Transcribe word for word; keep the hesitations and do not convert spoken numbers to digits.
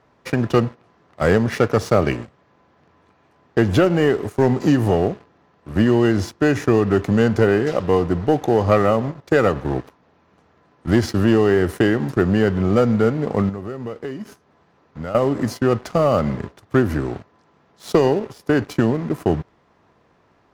Washington, I am Shaka Sally. A Journey from Evil, V O A's special documentary about the Boko Haram terror group. This V O A film premiered in London on November eighth. Now it's your turn to preview. So stay tuned for